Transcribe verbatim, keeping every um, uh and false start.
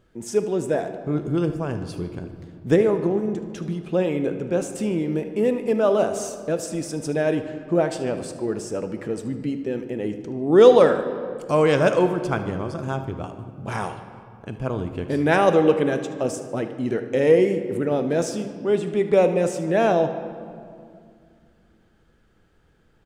And simple as that. Who, who are they playing this weekend? They are going to be playing the best team in M L S, F C Cincinnati, who actually have a score to settle because we beat them in a thriller. Oh, yeah, that overtime game I was not happy about. Wow. And penalty kicks. And now they're looking at us like either A, if we don't have Messi, where's your big bad Messi now?